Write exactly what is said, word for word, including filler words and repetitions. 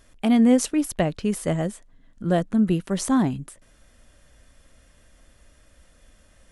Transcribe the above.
And in this respect he says, let them be for signs.